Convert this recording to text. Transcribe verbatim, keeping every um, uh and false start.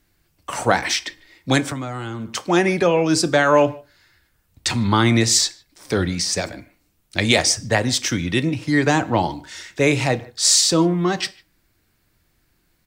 crashed. Went from around twenty dollars a barrel to minus thirty-seven. Now, yes, that is true. You didn't hear that wrong. They had so much